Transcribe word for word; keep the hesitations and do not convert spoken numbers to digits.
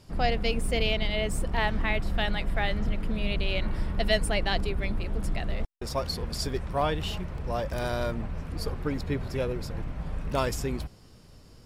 Quite a big city, and it is um, hard to find like friends and a community, and events like that do bring people together. It's like sort of a civic pride issue, like um, it sort of brings people together. It's like nice things.